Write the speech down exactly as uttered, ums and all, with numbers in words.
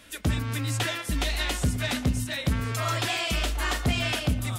You pimp when your steps and your ass is fat and say, oh yeah, papi.